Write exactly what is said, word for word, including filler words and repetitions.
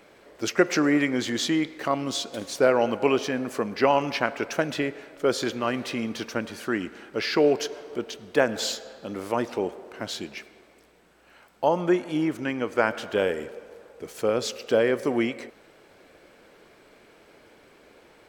The scripture reading, as you see, comes, it's there on the bulletin, from John chapter twenty, verses nineteen to twenty-three, a short but dense and vital passage. On the evening of that day, the first day of the week,